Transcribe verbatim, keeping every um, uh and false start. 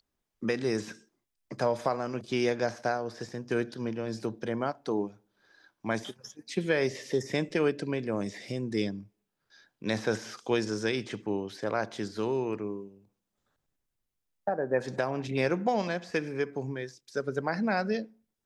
Beleza. Eu tava falando que ia gastar os sessenta e oito milhões do prêmio à toa. Mas se você tiver esses sessenta e oito milhões rendendo nessas coisas aí, tipo, sei lá, tesouro, cara, deve dar um dinheiro bom, né? Pra você viver por mês. Não precisa fazer mais nada.